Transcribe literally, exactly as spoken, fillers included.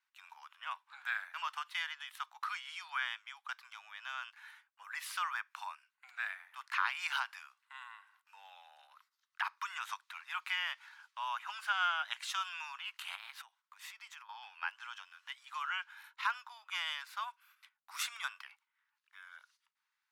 거거든요. 네. 뭐 더티 해리도 있었고 그 이후에 미국 같은 경우에는 뭐 리설 웨폰, 네. 또 다이하드, 음. 뭐 나쁜 녀석들 이렇게 어, 형사 액션물이 계속 그 시리즈로 만들어졌는데 이거를 한국에서 구십 년대 그